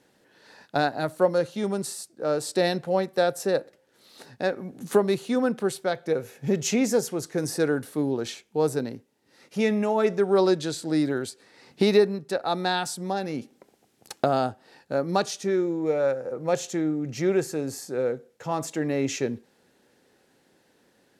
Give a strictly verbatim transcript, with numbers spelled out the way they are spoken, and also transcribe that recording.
Uh, from a human uh, standpoint, that's it. Uh, from a human perspective, Jesus was considered foolish, wasn't he? He annoyed the religious leaders. He didn't amass money, uh, uh, much to uh, much to Judas's uh, consternation.